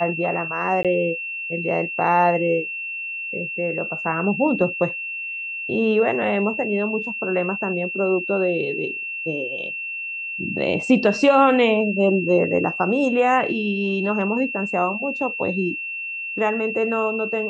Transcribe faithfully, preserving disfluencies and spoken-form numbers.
el Día de la Madre, el Día del Padre, este, lo pasábamos juntos, pues. Y bueno, hemos tenido muchos problemas también producto de, de, de- de situaciones del- de, de la familia y nos hemos distanciado mucho, pues, y realmente no, no tengo